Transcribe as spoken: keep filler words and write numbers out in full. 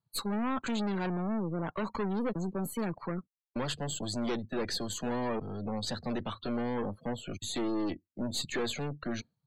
soins, plus généralement, voilà, hors Covid, vous pensez à quoi ? Moi, je pense aux inégalités d'accès aux soins euh, dans certains départements en France. C'est une situation que je